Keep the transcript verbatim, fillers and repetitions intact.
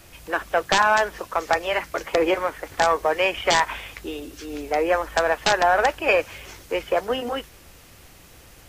nos tocaban sus compañeras porque habíamos estado con ella y, y la habíamos abrazado. La verdad que decía muy, muy